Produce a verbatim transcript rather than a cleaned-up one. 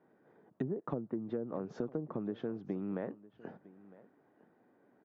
Is it contingent on certain conditions being met?